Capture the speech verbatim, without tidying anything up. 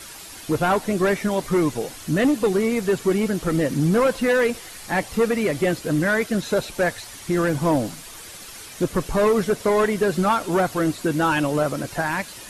without congressional approval. Many believe this would even permit military activity against American suspects here at home. The proposed authority does not reference the nine eleven attacks,